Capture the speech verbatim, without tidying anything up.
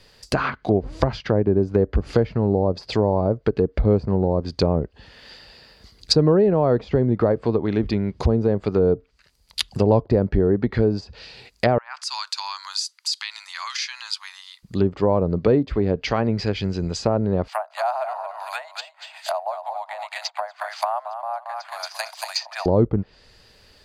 stuck or frustrated as their professional lives thrive, but their personal lives don't. So Marie and I are extremely grateful that we lived in Queensland for the the lockdown period, because our outside time was spent in the ocean as we lived right on the beach. We had training sessions in the sun in our front yard or on the beach. Our local organic and spray-free farmers markets were thankfully still open.